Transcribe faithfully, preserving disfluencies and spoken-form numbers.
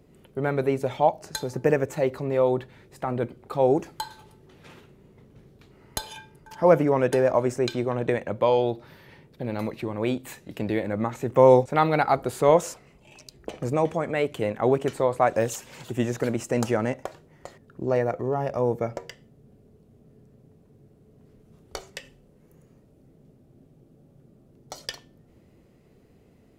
Remember, these are hot, so it's a bit of a take on the old standard cold. However you want to do it, obviously if you're going to do it in a bowl, depending on how much you want to eat, you can do it in a massive bowl. So now I'm going to add the sauce. There's no point making a wicked sauce like this if you're just going to be stingy on it. Lay that right over.